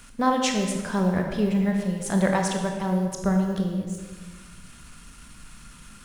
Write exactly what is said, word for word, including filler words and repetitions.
Not a trace of color appeared in her face under Esterbrook Elliott's burning gaze.